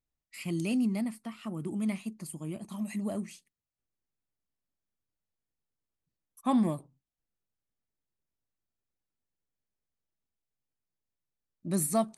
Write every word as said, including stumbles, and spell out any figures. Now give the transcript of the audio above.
خلاني ان انا افتحها وادوق منها حته صغيره، طعمه حلو قوي. حمرا. بالظبط.